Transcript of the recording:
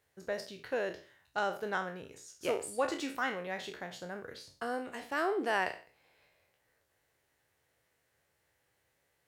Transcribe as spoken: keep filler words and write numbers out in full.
as best you could of the nominees. So yes. What did you find when you actually crunched the numbers? Um, I found that